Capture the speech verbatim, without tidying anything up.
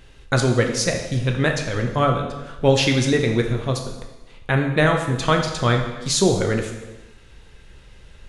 As already said, he had met her in Ireland while she was living with her husband, and now from time to time he saw her in a